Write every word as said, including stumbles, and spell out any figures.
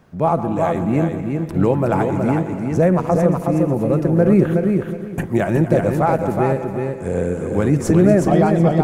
بعض اللاعبين اللي هم العائدين زي ما حصل في مباراة المريخ، يعني انت دفعت بوليد سليمان.